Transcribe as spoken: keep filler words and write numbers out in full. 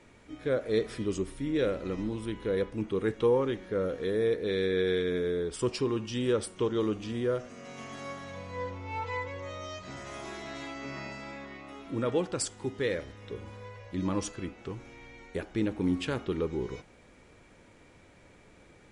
È filosofia, la musica è appunto retorica, è, è sociologia, storiologia. Una volta scoperto il manoscritto, è appena cominciato il lavoro.